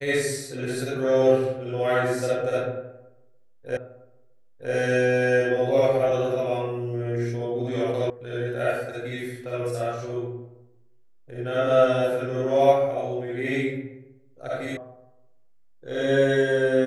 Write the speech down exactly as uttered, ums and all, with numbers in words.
حيث الاستقرار، المواعيد الثابتة. آه، موضوع الحر ده طبعا مش موجود يعتبر، لأن قاعد في تكييف تمن ساعات شغل. إنما في المروح أو بالليل أكيد. آه،